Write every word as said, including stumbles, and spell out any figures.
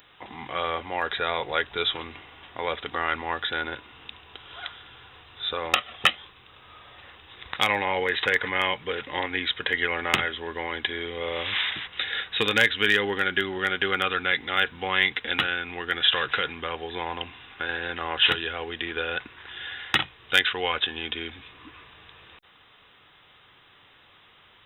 uh, marks out like this one. I left the grind marks in it. So I don't always take them out, but on these particular knives we're going to. Uh, so the next video we're going to do, we're going to do another neck knife blank, and then we're going to start cutting bevels on them, and I'll show you how we do that. Thanks for watching, YouTube.